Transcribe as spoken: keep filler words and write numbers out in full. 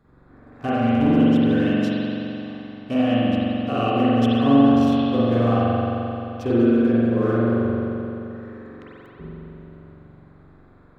having human experience, and uh, we have this promise from God to live with Him forever.